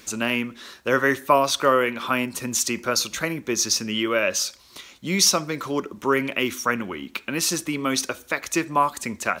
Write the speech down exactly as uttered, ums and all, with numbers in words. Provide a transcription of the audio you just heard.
As a name, they're a very fast-growing, high-intensity personal training business in the U S. Use something called Bring a Friend Week, and this is the most effective marketing tactic